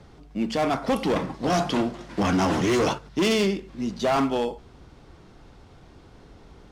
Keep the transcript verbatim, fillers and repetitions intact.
Mchana kutwa watu wanauliwa. Hii ni jambo